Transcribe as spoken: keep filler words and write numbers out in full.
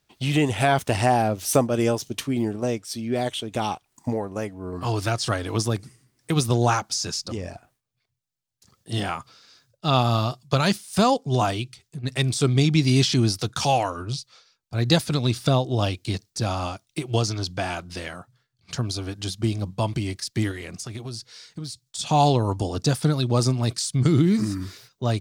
you didn't have to have somebody else between your legs. So you actually got more leg room. Oh, that's right. It was like, it was the lap system. Yeah. Yeah. Uh, but I felt like, and, and so maybe the issue is the cars, but I definitely felt like it, uh, it wasn't as bad there in terms of it just being a bumpy experience. Like it was, it was tolerable. It definitely wasn't like smooth, mm. like